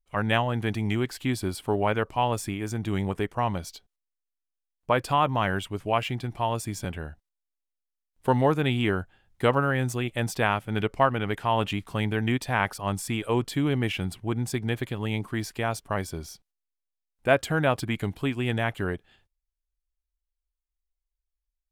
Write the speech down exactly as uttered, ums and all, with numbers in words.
are now inventing new excuses for why their policy isn't doing what they promised. By Todd Myers with Washington Policy Center. For more than a year, Governor Inslee and staff in the Department of Ecology claimed their new tax on C O two emissions wouldn't significantly increase gas prices. That turned out to be completely inaccurate.